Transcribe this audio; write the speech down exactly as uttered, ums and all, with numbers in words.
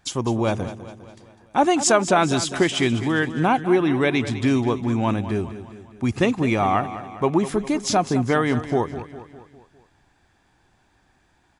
for the weather. I think sometimes as Christians, we're not really ready to do what we want to do. We think we are, but we forget something very important.